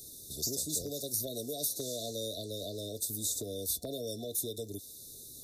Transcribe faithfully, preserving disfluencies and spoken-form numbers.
Wyszliśmy na tak zwane miasto, ale, ale, ale oczywiście wspaniałe emocje, dobry